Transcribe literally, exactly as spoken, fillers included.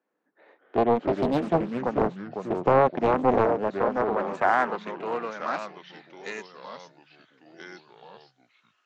Pero en sus inicios, cuando se estaba creando la, la zona, urbanizándose y todo lo demás, eh,